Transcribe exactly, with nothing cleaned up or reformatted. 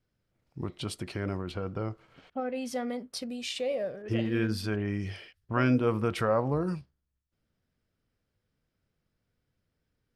With just a can over his head, though. Parties are meant to be shared. He and... is a friend of the traveler.